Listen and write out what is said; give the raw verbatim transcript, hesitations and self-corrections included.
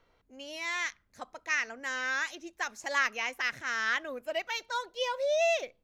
เนี่ยเขาประกาศแล้วนะไอ้ที่จับฉลากย้ายสาขาหนูจะได้ไปโตเกียวพี่